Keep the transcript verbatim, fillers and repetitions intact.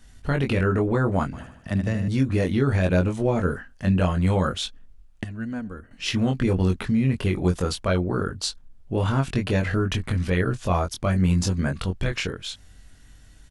Try to get her to wear one, and then you get your head out of water and don yours. And remember, she won't be able to communicate with us by words. We'll have to get her to convey her thoughts by means of mental pictures.